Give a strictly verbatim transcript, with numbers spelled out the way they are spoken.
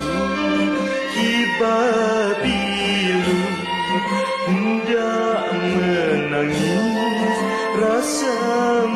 Babilu hendak menangis rasa